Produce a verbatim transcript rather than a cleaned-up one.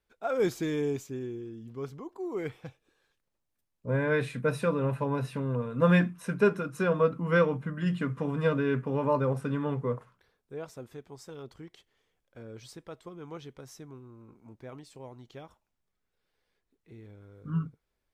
Ah ouais, c'est, c'est, il bosse beaucoup, ouais. Ouais, ouais, je suis pas sûr de l'information. euh. Non, mais c'est peut-être, tu sais, en mode ouvert au public pour venir des, pour avoir des renseignements, quoi. D'ailleurs, ça me fait penser à un truc. Euh, je sais pas toi, mais moi j'ai passé mon, mon permis sur Ornicar. Et, euh, Hmm.